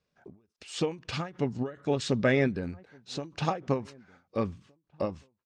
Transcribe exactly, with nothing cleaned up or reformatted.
with some type of reckless abandon, some type of of of